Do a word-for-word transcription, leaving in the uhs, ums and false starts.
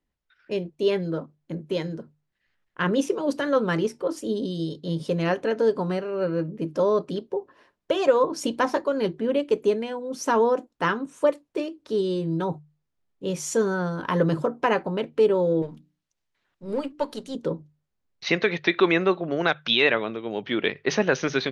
Entiendo, entiendo. A mí sí me gustan los mariscos y en general trato de comer de todo tipo, pero sí pasa con el piure que tiene un sabor tan fuerte que no. Es ah, a lo mejor para comer, pero muy poquitito. Siento que estoy comiendo como una piedra cuando como piure. Esa es la sensación